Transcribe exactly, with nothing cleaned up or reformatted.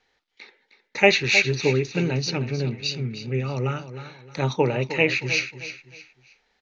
开始时作为芬兰象征的女性名为奥拉，但后来开始使